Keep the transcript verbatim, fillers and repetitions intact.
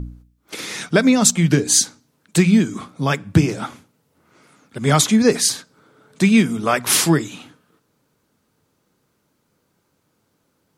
Let me ask you this. Do you like beer? Let me ask you this. Do you like free?